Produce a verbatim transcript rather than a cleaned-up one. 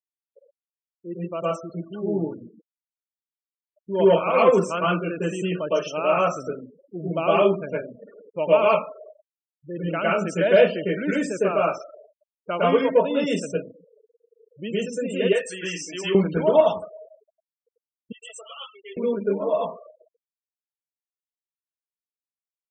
etwas zu tun. Durchaus handelt es sich bei Straßen um Bauten, vorab, wenn ganze Bäche, Flüsse fast, darüber fließen. Wissen Sie, jetzt fließen sie unten durch. Die Sachen gehen unten durch.